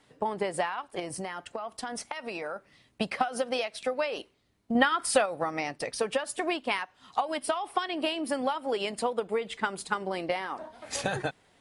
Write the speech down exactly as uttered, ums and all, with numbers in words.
Pont des Arts is now twelve tons heavier because of the extra weight. Not so romantic. So just to recap, oh, it's all fun and games and lovely until the bridge comes tumbling down.